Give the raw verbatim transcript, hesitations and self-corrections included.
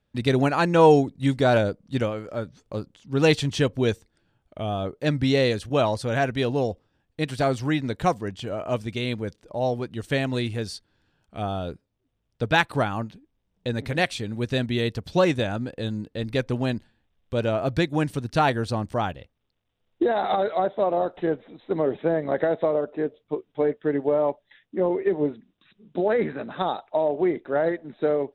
to get a win. I know you've got a you know a, a relationship with uh, N B A as well, so it had to be a little interesting. I was reading the coverage uh, of the game with all what your family has, uh, the background and the connection with N B A to play them and, and get the win, but uh, a big win for the Tigers on Friday. Yeah, I, I thought our kids, similar thing, like I thought our kids p- played pretty well. You know, it was blazing hot all week, right? And so